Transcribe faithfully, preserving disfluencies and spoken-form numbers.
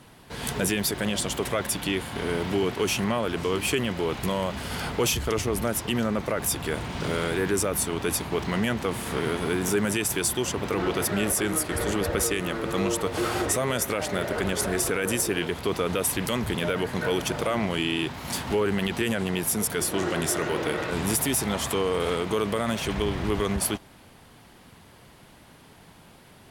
Надеемся, конечно, что в практике их будет очень мало, либо вообще не будет, но очень хорошо знать именно на практике реализацию вот этих вот моментов, взаимодействие служб, которые работают с медицинских, служб спасения, потому что самое страшное, это, конечно, если родители или кто-то отдаст ребенка, не дай бог он получит травму, и вовремя ни тренер, ни медицинская служба не сработает. Действительно, что город Барановичи был выбран не случайно.